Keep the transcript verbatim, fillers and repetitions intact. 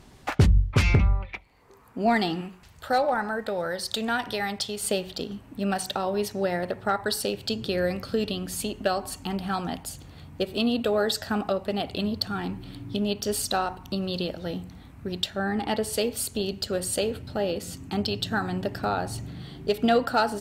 Warning. Pro Armor doors do not guarantee safety. You must always wear the proper safety gear, including seat belts and helmets. If any doors come open at any time, you need to stop immediately. Return at a safe speed to a safe place and determine the cause. If no cause is